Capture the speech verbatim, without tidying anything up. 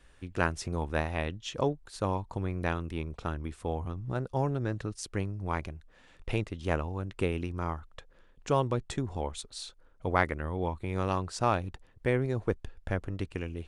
Glancing over the hedge, Oak saw coming down the incline before him an ornamental spring wagon, painted yellow and gaily marked, drawn by two horses, a wagoner walking alongside, bearing a whip perpendicularly.